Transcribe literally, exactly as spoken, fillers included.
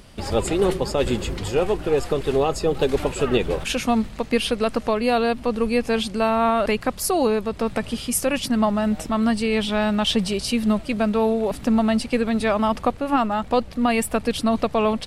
Administracyjną posadzić drzewo, które jest kontynuacją tego poprzedniego. Przyszłam po pierwsze dla Topoli, ale po drugie też dla tej kapsuły, bo to taki historyczny moment. Mam nadzieję, że nasze dzieci, wnuki będą w tym momencie, kiedy będzie ona odkopywana pod majestatyczną Topolą